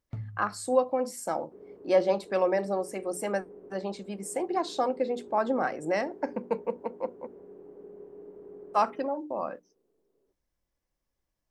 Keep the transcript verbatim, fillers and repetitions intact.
a sua condição. E a gente, pelo menos, eu não sei você, mas a gente vive sempre achando que a gente pode mais, né? Só que não pode.